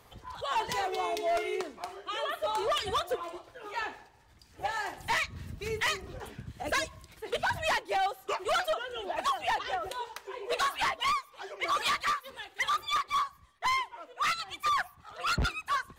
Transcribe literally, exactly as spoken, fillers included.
God, you want you want to yes yes eh eh because we are girls you want to because we are girls because we are girls because we are girls because we are girls eh why you beat us why you beat us